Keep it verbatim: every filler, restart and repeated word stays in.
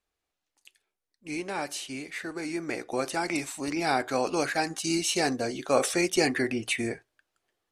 黎纳奇是位于美国加利福尼亚州洛杉矶县的一个非建制地区。